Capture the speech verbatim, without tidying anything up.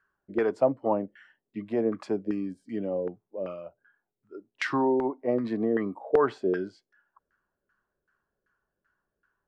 Again, at some point, you get into these, you know, uh, true engineering courses